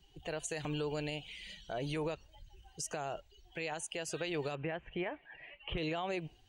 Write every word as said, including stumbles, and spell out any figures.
की तरफ से हम लोगों ने योगा उसका प्रयास किया, सुबह योगाभ्यास किया। खेलगांव एक